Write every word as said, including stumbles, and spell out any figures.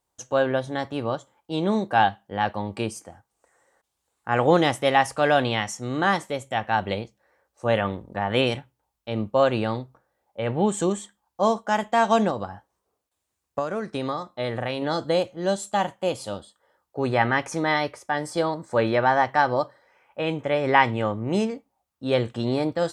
pueblos nativos y nunca la conquista. Algunas de las colonias más destacables fueron Gadir, Emporion, Ebusus o Cartago Nova. Por último, el reino de los Tartesos, cuya máxima expansión fue llevada a cabo entre el año mil y el quinientos